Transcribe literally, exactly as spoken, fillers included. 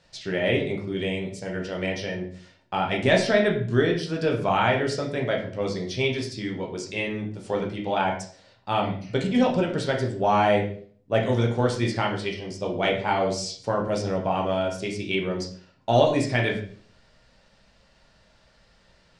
yesterday, including Senator Joe Manchin, uh, I guess trying to bridge the divide or something by proposing changes to what was in the For the People Act. Um, but can you help put in perspective why, like over the course of these conversations, the White House, former President Obama, Stacey Abrams, all at least kind of